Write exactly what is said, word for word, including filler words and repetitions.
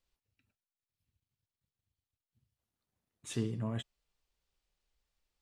Sí, no, es